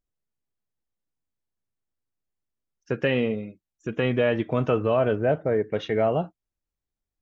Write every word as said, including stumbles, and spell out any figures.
Você tem, você tem ideia de quantas horas é pra, pra chegar lá?